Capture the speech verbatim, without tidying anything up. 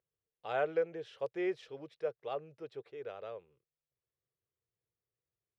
আয়ারল্যান্ডের সতেজ সবুজটা ক্লান্ত চোখের আরাম।